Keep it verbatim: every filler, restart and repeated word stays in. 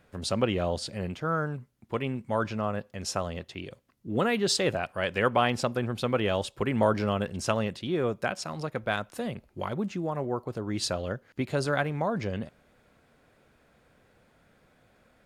from somebody else, and in turn, putting margin on it and selling it to you. When I just say that, right, they're buying something from somebody else, putting margin on it and selling it to you, that sounds like a bad thing. Why would you want to work with a reseller? Because they're adding margin.